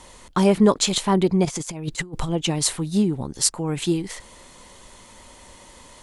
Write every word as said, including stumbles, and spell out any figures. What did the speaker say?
I have not yet found it necessary to apologize for you on the score of youth.